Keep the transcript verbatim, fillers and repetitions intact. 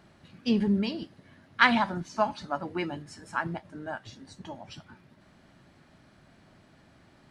Even me. I haven't thought of other women since I met the merchant's daughter.